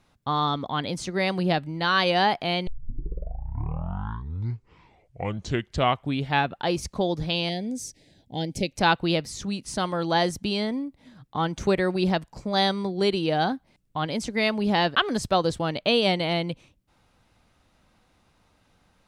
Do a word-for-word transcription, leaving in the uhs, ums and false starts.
Um, on Instagram, we have Naya, and on TikTok, we have Ice Cold Hands. On TikTok, we have Sweet Summer Lesbian. On Twitter, we have Clem Lydia. On Instagram, we have, I'm going to spell this one, A N N